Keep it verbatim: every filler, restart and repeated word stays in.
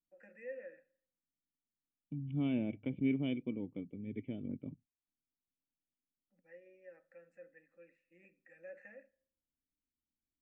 कर दिया है। हाँ यार, कश्मीर फाइल को लॉक कर दो मेरे ख्याल में तो। भाई आपका आंसर बिल्कुल ही गलत है।